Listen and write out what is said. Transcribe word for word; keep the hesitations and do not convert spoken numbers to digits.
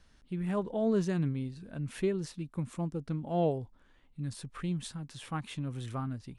He beheld all his enemies and fearlessly confronted them all in a supreme satisfaction of his vanity.